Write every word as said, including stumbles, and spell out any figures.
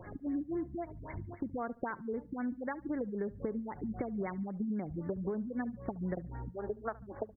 si porta le sue anche davanti le dello speriamo italiano di me del buon giorno Alessandro buon giorno